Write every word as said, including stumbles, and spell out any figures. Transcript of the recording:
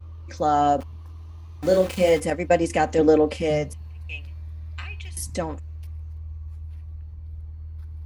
club, little kids, everybody's got their little kids. I just don't